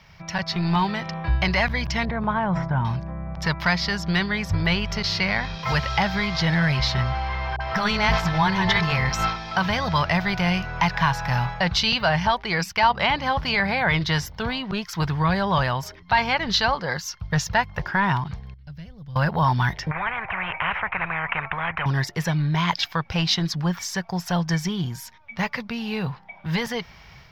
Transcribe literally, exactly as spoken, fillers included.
touching moment, and every tender milestone to precious memories made to share with every generation. Kleenex one hundred years. Available every day at Costco. Achieve a healthier scalp and healthier hair in just three weeks with Royal Oils by Head and Shoulders. Respect the crown. Available at Walmart. One in three African American blood donors is a match for patients with sickle cell disease. That could be you. Visit